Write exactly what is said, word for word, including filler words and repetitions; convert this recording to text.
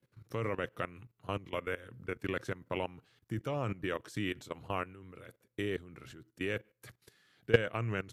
förra veckan handlade det till exempel om titandioxid som har numret E ett sju ett. Det används